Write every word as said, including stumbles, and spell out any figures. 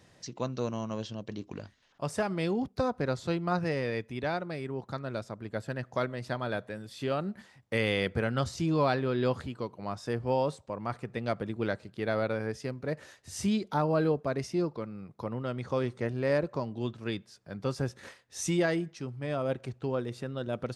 ¿Hace cuánto no, no ves una película? O sea, me gusta, pero soy más de, de tirarme, ir buscando en las aplicaciones cuál me llama la atención, eh, pero no sigo algo lógico como haces vos, por más que tenga películas que quiera ver desde siempre. Sí hago algo parecido con, con uno de mis hobbies, que es leer, con Goodreads. Entonces, sí ahí chusmeo a ver qué estuvo leyendo la persona